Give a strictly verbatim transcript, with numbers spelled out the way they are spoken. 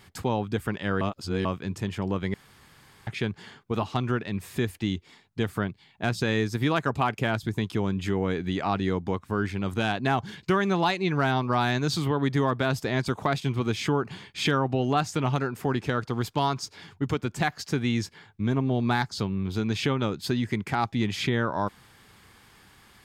twelve different areas of intentional living action with one hundred fifty different essays. If you like our podcast, we think you'll enjoy the audiobook version of that. Now, during the lightning round, Ryan, this is where we do our best to answer questions with a short, shareable, less than one hundred forty character response. We put the text to these minimal maxims in the show notes so you can copy and share our